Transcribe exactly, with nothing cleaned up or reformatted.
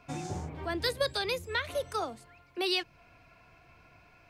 ¡Cuántos botones mágicos! Me llevo...